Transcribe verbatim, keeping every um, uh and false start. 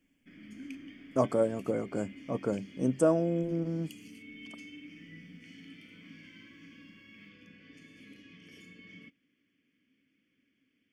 Ok, ok, ok, ok. Então,